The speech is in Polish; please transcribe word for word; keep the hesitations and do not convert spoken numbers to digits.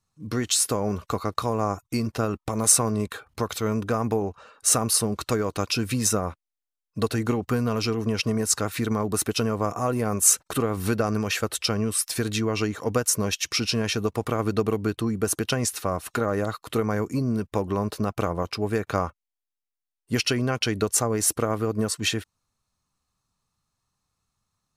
Bridgestone, Coca-Cola, Intel, Panasonic, Procter and Gamble, Samsung, Toyota czy Visa. Do tej grupy należy również niemiecka firma ubezpieczeniowa Allianz, która w wydanym oświadczeniu stwierdziła, że ich obecność przyczynia się do poprawy dobrobytu i bezpieczeństwa w krajach, które mają inny pogląd na prawa człowieka. Jeszcze inaczej do całej sprawy odniosły się